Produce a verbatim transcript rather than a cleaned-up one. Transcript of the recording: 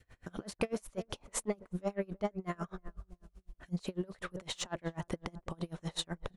Let's go, Thick. Snake very dead now. And she looked with a shudder at the dead body of the serpent.